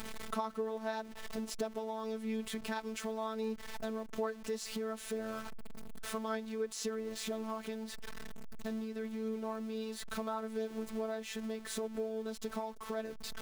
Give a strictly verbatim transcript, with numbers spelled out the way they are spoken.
Cockerel hat, and step along of you to Captain Trelawney, and report this here affair. For mind you it's serious, young Hawkins, and neither you nor me's come out of it with what I should make so bold as to call credit.